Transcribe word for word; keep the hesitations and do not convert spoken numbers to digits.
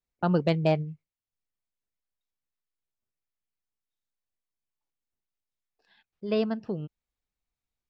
ปลาหมึกแบนๆเลมันถุง